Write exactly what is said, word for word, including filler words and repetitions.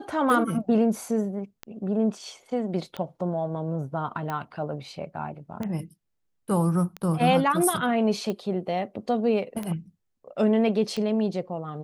Değil mi? tamamen bilinçsiz bilinçsiz bir toplum olmamızla alakalı bir şey galiba. Evet. Doğru, doğru, Eylem de haklısın. aynı şekilde. Bu da bir Evet. önüne geçilemeyecek olan